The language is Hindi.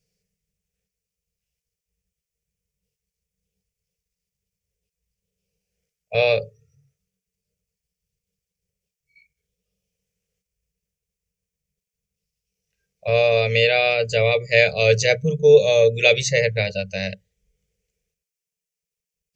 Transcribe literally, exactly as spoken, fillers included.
Uh, अ, मेरा जवाब है अ, जयपुर को अ, गुलाबी शहर कहा जाता है।